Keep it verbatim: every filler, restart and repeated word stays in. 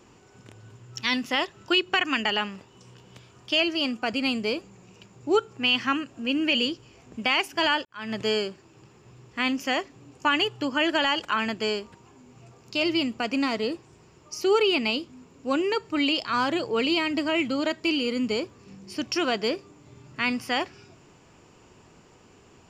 Answer குய்ப்பர் மண்டலம். கேள்வி எண் பதினைந்து. உட் மேகம் விண்வெளி டேஸ்களால் ஆனது. ஆன்சர் பனி துகள்களால் ஆனது. கேள்வி எண் பதினாறு. சூரியனை ஒன்று புள்ளி ஆறு ஒளியாண்டுகள் தூரத்தில் இருந்து சுற்றுவது. ஆன்சர்